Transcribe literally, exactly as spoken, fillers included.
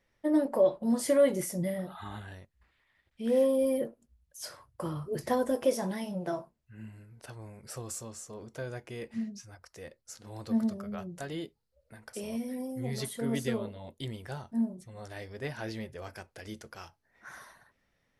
え、なんか面白いですね。はい。ええ、そっか。歌うだけじゃないんだ。うん、多分、そうそうそう、歌うだけうん。じゃなくて、その朗うん読とかがあっうん。たり、なんかえそのミューえ、面ジックビデオ白その意味が、う。うん。そのライブで初めて分かったりとか、